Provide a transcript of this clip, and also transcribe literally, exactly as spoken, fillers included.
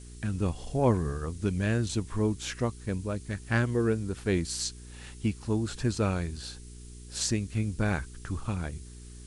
and the horror of the man's approach struck him like a hammer in the face. He closed his eyes, sinking back to hide.